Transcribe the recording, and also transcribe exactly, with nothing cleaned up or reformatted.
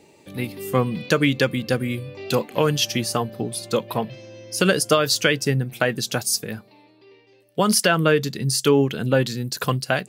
from w w w dot orange tree samples dot com. So let's dive straight in and play the Stratosphere. Once downloaded, installed and loaded into Kontakt,